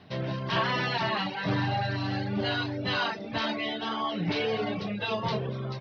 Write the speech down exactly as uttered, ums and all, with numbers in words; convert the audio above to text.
I knock, knock, knocking on heaven's door.